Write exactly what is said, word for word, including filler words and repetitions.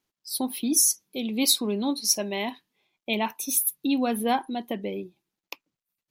Son fils, élevé sous le nom de sa mère, est l'artiste Iwasa Matabei.